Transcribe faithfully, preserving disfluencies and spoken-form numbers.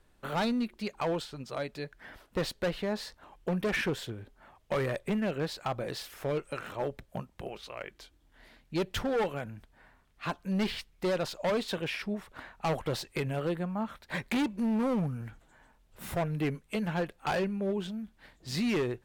Reinigt die Außenseite des Bechers und der Schüssel, euer Inneres aber ist voll Raub und Bosheit. Ihr Toren, hat nicht der das Äußere schuf, auch das Innere gemacht? Gebt nun von dem Inhalt Almosen, siehe,